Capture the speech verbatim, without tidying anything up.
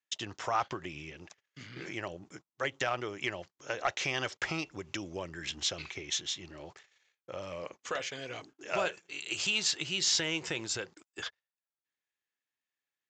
in property and, mm-hmm. you know, right down to, you know, a, a can of paint would do wonders in some cases, you know. Uh, Freshen it up. But uh, he's he's saying things that